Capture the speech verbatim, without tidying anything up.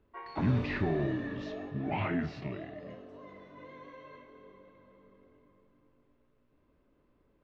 You chose wisely.